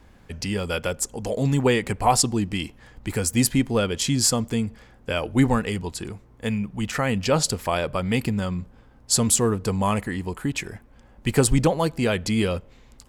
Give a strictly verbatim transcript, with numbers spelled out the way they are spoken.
idea that that's the only way it could possibly be, because these people have achieved something that we weren't able to. And we try and justify it by making them some sort of demonic or evil creature, because we don't like the idea